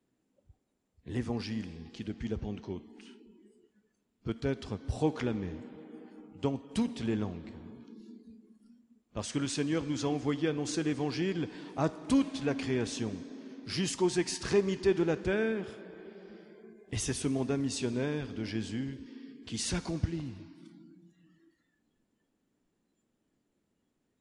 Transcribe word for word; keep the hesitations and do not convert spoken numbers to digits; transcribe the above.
l'Évangile qui, depuis la Pentecôte, peut être proclamé dans toutes les langues. Parce que le Seigneur nous a envoyé annoncer l'Évangile à toute la création, jusqu'aux extrémités de la terre, et c'est ce mandat missionnaire de Jésus qui s'accomplit.